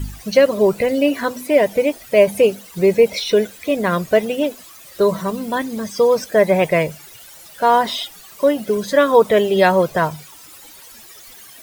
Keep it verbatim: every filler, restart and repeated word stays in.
जब होटल ने हमसे अतिरिक्त पैसे विविध शुल्क के नाम पर लिए तो हम मन मसोस कर रह गए। काश कोई दूसरा होटल लिया होता।